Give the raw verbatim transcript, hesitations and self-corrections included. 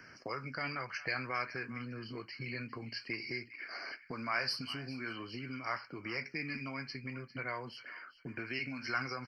folgen kann auf sternwarte Bindestrich ottilien punkt de. Und meistens suchen wir so sieben, acht Objekte in den neunzig Minuten raus und bewegen uns langsam